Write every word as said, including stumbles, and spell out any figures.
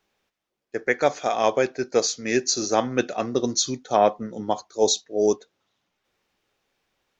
Der Bäcker verarbeitet das Mehl zusammen mit anderen Zutaten und macht daraus Brot.